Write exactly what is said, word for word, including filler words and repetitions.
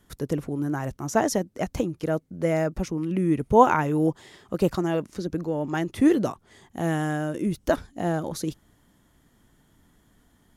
telefonen i nærheten av seg, så jeg, jeg tenker at det personen lurer på er jo, ok, kan jeg for eksempel gå meg en tur da, uh, ute, uh, og så ikke